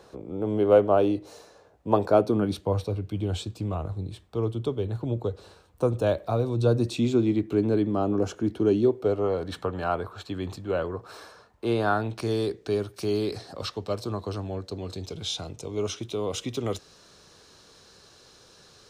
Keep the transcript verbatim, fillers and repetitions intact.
non mi vai mai mancata una risposta per più di una settimana, quindi spero tutto bene. Comunque tant'è, avevo già deciso di riprendere in mano la scrittura io per risparmiare questi ventidue euro, e anche perché ho scoperto una cosa molto molto interessante, ovvero ho scritto, ho scritto un articolo